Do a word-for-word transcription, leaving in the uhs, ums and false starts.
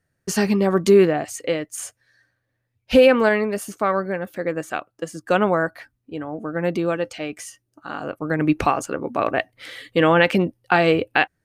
because I can never do this. It's, hey, I'm learning. This is fun. We're going to figure this out. This is going to work. You know, we're going to do what it takes. Uh, we're going to be positive about it. You know, and I can, I, I